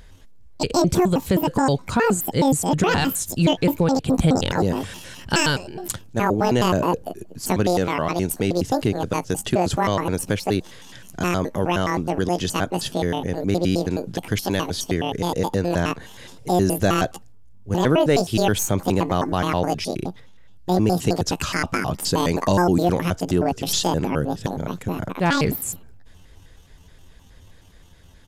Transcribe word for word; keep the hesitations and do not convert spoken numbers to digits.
until the physical cause is addressed, it's going to continue. Yeah. Um, now, when uh, somebody in our audience may be thinking about this too as well, and especially um, around the religious atmosphere and maybe even the Christian atmosphere in, in that, is that whenever they hear something about biology, they may think it's a cop-out saying, oh, you don't have to deal with your sin or anything like that. Guys,